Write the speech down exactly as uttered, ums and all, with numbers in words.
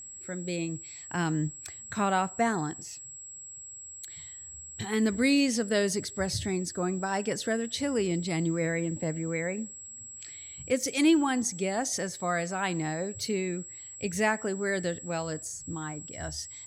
from being um, caught off balance. And the breeze of those express trains going by gets rather chilly in January and February. It's anyone's guess, as far as I know, to exactly where the, well, it's my guess,